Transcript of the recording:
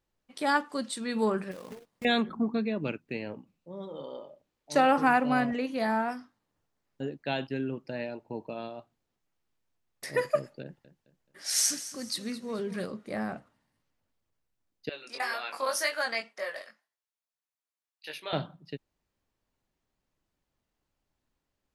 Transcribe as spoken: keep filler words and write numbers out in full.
क्या कुछ भी बोल रहे हो? ये आंखों का क्या भरते हैं हम? हाँ, चलो आंखों हार का मान ली क्या? काजल होता है आंखों का। और क्या होता है? कुछ भी बोल रहे हो क्या? चलो ये तुम हार आंखों मान। से कनेक्टेड है। चश्मा।